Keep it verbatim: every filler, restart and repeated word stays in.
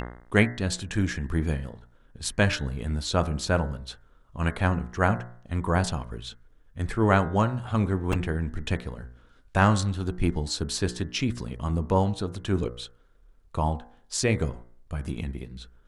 Great destitution prevailed, especially in the southern settlements, on account of drought and grasshoppers, and throughout one hungered winter in particular, thousands of the people subsisted chiefly on the bulbs of the tulips, called sago by the Indians,